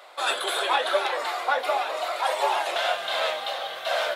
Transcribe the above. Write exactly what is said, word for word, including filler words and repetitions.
High five! High five!